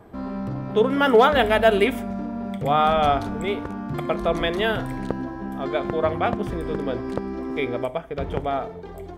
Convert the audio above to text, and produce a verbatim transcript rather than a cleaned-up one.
Turun manual yang nggak ada lift. Wah, ini apartemennya agak kurang bagus ini teman-teman. Oke, nggak apa-apa, kita coba